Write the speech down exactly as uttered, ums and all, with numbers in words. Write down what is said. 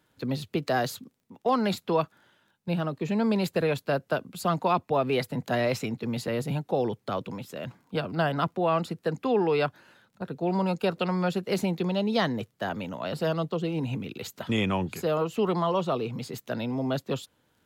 pitäisi onnistua, niin hän on kysynyt ministeriöstä, että saanko apua viestintään ja esiintymiseen ja siihen kouluttautumiseen. Ja näin apua on sitten tullut ja Kari Kulmuni on kertonut myös, että esiintyminen jännittää minua ja sehän on tosi inhimillistä. Niin onkin. Se on suurimmalla osalla ihmisistä, niin mun mielestä jos